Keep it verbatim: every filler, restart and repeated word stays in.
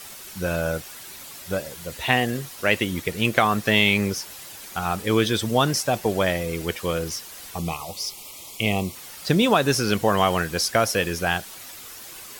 the the the pen, right, that you could ink on things. Um, it was just one step away, which was a mouse. And to me, why this is important, why I want to discuss it, is that